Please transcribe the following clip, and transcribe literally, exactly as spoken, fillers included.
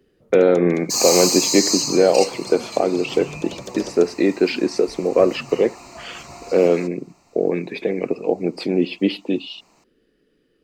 ähm, weil man sich wirklich sehr oft mit der Frage beschäftigt, ist das ethisch, ist das moralisch korrekt? Ähm, und ich denke mal, das ist auch eine ziemlich wichtig